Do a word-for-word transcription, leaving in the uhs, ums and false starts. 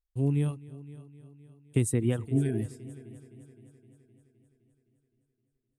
junio, que sería el jueves.